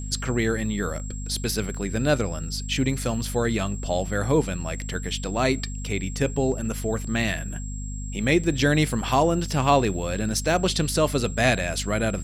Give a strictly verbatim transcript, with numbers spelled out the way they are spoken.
his career in Europe, specifically the Netherlands, shooting films for a young Paul Verhoeven like Turkish Delight, Katie Tipple, and The Fourth Man. He made the journey from Holland to Hollywood and established himself as a badass right out of